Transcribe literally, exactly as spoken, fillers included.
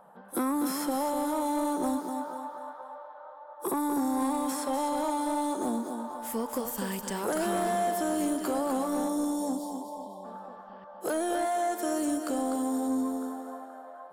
Vocalfy dot com. Wherever you go, wherever you go.